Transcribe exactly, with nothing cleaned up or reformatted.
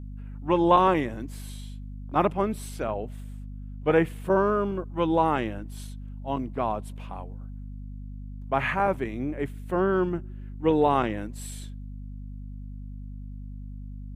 reliance, not upon self, but a firm reliance on God's power. By having a firm reliance